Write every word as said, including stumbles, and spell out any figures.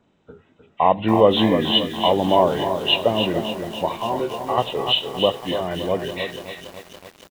Abdulaziz Al-Amari expounded Muhammad Atas left behind luggage.